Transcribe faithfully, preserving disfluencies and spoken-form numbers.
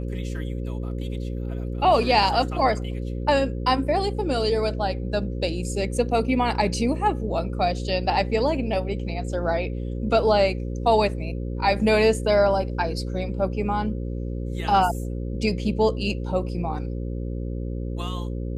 I'm pretty sure you know about Pikachu. I'm, I'm oh, sure yeah, of course. I'm, I'm fairly familiar with, like, the basics of Pokemon. I do have one question that I feel like nobody can answer right, but, like, hold with me. I've noticed there are, like, ice cream Pokemon. Yes. Uh, do people eat Pokemon? Well,